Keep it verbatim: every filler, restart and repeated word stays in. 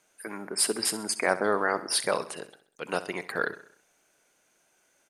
and the citizens gather around the skeleton, but nothing occurred.